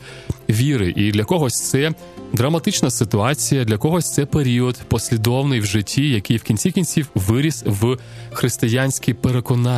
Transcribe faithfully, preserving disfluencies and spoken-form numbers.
віри. І для когось це драматична ситуація, для когось це період послідовний в житті, який в кінці кінців виріс в християнські переконання.